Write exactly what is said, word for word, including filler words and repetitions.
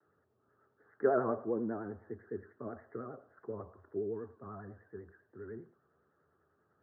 Skyhawk one nine six six Foxtrot, squawk four five six three.